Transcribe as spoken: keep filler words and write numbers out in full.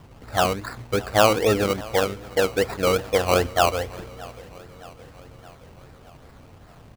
Tone. The tone is an important focus note in hard calorie.